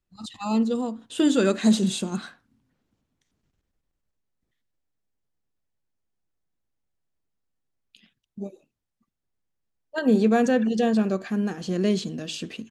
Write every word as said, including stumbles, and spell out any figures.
然后查完之后顺手又开始刷。对，那你一般在 B 站上都看哪些类型的视频？